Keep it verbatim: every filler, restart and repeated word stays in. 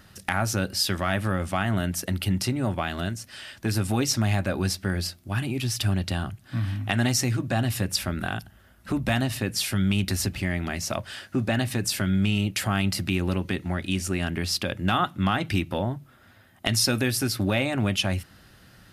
As a survivor of violence and continual violence, there's a voice in my head that whispers, why don't you just tone it down? Mm-hmm. And then I say, who benefits from that? Who benefits from me disappearing myself? Who benefits from me trying to be a little bit more easily understood? Not my people. And so there's this way in which I